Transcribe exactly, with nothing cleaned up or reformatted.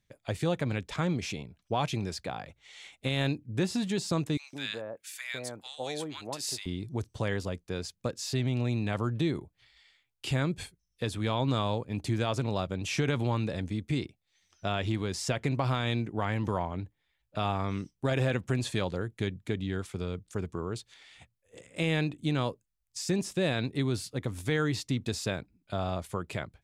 I feel like I'm in a time machine watching this guy. And this is just something that, that fans, fans always, always want, want to see with players like this, but seemingly never do. Kemp, as we all know, in two thousand eleven, should have won the M V P. Uh, he was second behind Ryan Braun, um, right ahead of Prince Fielder. Good, good year for the for the Brewers. And, you know, since then, it was like a very steep descent uh, for Kemp.